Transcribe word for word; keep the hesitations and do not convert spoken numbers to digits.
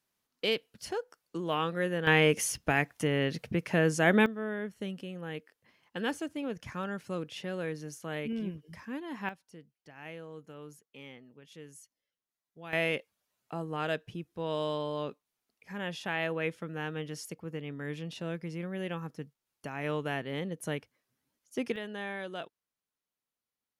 It took longer than I expected because I remember thinking like and that's the thing with counterflow chillers is like you Mm. kinda have to dial those in, which is why a lot of people kinda shy away from them and just stick with an immersion chiller 'cause you don't really don't have to dial that in. It's like, stick it in there, let